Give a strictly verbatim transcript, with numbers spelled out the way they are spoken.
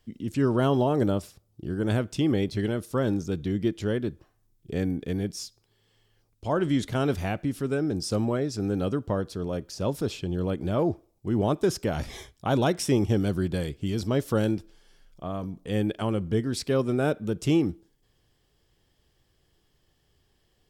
if you're around long enough, you're going to have teammates, you're going to have friends that do get traded. And and it's part of you's kind of happy for them in some ways, and then other parts are like selfish, and you're like, no, we want this guy. I like seeing him every day. He is my friend. Um, and on a bigger scale than that, the team.